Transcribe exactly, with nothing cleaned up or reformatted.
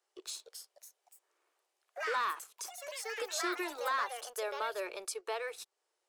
laughed. The children laughed their mother into better